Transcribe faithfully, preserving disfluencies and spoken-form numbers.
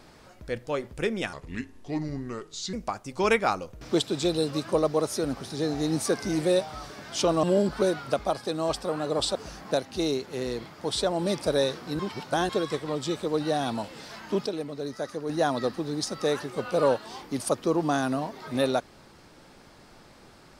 per poi premiarli con un simpatico regalo. Questo genere di collaborazione, questo genere di iniziative sono comunque da parte nostra una grossa, perché eh, possiamo mettere in luce tanto le tecnologie che vogliamo, tutte le modalità che vogliamo dal punto di vista tecnico, però il fattore umano nella